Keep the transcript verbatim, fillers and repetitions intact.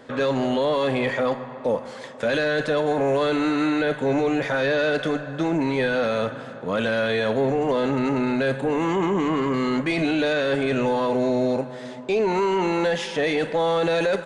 وعد الله حق فلا تغرنكم الحياة الدنيا ولا يغرنكم بالله الغرور إن الشيطان لكم